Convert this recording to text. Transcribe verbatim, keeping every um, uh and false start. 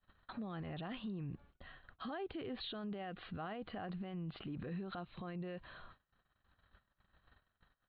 Rahim. Heute ist schon der zweite Advent, liebe Hörerfreunde.